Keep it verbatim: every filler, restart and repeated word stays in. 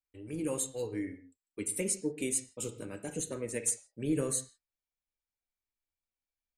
Milos O Ü, kuid Facebookis kasutame täpsustamiseks Milos